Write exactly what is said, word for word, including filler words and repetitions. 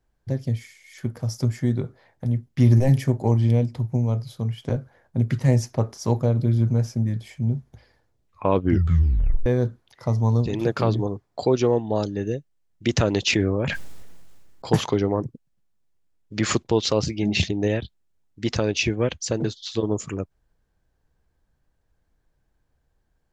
Derken şu kastım şuydu. Hani birden çok orijinal topum vardı sonuçta. Hani bir tanesi patlasa o kadar da üzülmezsin diye düşündüm. Abi Evet, kazmalı bir seninle top geliyor. kazmanın kocaman mahallede bir tane çivi var. Koskocaman bir futbol sahası genişliğinde yer. Bir tane çivi var. Sen de tutup onu fırlat.